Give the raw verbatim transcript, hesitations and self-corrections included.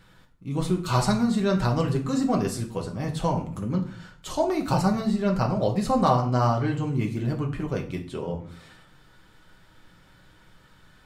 이것을 가상현실이라는 단어를 이제 끄집어냈을 거잖아요, 처음. 그러면 처음에 이 가상현실이라는 단어가 어디서 나왔나를 좀 얘기를 해볼 필요가 있겠죠.